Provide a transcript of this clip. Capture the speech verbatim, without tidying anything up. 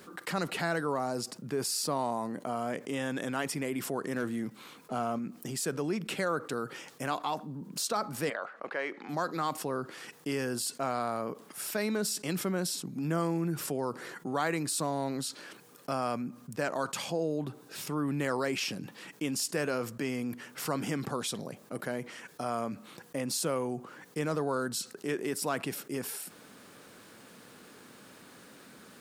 kind of categorized this song uh, in a nineteen eighty-four interview. Um, he said the lead character, and I'll, I'll stop there, okay? Mark Knopfler is uh, famous, infamous, known for writing songs Um, that are told through narration instead of being from him personally, okay? Um, and so, in other words, it, it's like if if